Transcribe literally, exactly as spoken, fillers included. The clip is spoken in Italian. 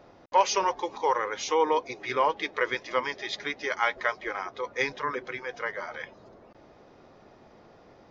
Possono concorrere solo i piloti preventivamente iscritti al campionato entro le prime tre gare.